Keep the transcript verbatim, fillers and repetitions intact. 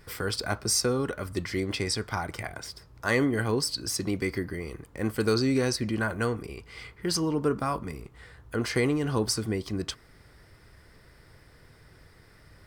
First episode of the Dream Chaser podcast. I am your host, Sydney Baker Green, and for those of you guys who do not know me, here's a little bit about me. I'm training in hopes of making the